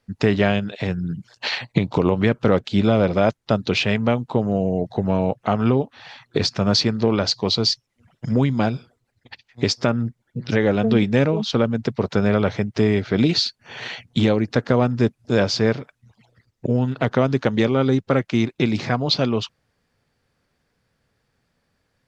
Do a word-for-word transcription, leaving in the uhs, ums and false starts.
que ya en, en, en Colombia, pero aquí la verdad, tanto Sheinbaum como, como AMLO están haciendo las cosas muy mal. Están regalando dinero solamente por tener a la gente feliz y ahorita acaban de, de hacer un, acaban de cambiar la ley para que elijamos a los